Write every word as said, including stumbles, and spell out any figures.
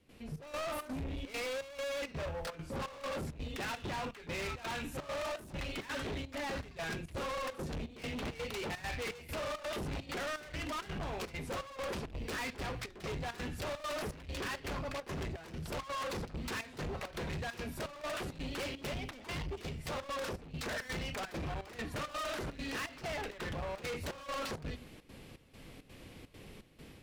So sweet, hey Lord, so sweet. That cow bacon, so sweet. Happy, happy, and so sweet. Really happy, so sweet. Early one morning, so sweet. I cow bacon, so sweet. I talk about the bacon, so sweet. I talk about the bacon, so sweet. Really happy, so sweet. Early one morning, so sweet. I tell everybody, so sweet.